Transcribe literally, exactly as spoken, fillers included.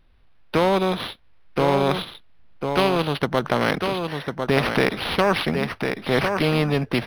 todos, todos, todos los departamentos, todos los departamentos, desde sourcing, desde que es quien identifica